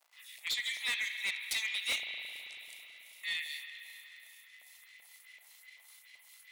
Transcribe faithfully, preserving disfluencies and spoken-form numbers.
Et ce qui voulait le terminer, euh,